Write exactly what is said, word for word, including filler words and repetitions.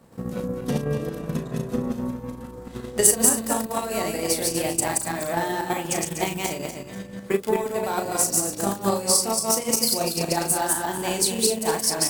The Samut Convoy and the Israeli attack on Iran are interconnected. Report about the Samut Convoy stops its way to Gaza and the Israeli attacks on